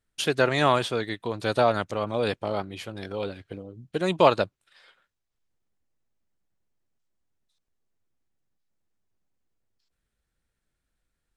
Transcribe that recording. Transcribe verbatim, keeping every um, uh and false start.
Se terminó eso de que contrataban a programadores, pagaban millones de dólares, pero, pero no importa.